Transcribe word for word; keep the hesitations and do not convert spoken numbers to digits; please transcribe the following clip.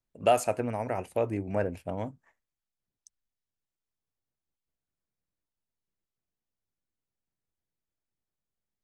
ضيع ساعتين من عمري على الفاضي وملل، فاهمة؟